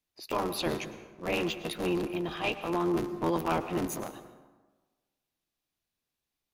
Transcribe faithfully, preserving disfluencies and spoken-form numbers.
Storm surge ranged between in height along the Bolivar Peninsula.